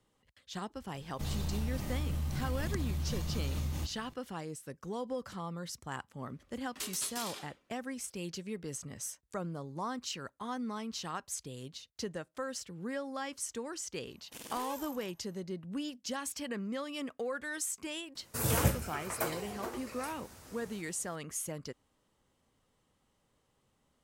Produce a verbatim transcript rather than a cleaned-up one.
Shopify helps you do your thing, however you cha-ching. Shopify is the global commerce platform that helps you sell at every stage of your business. From the launch your online shop stage to the first real-life store stage, all the way to the did we just hit a million orders stage. Shopify is there to help you grow. Whether you're selling scented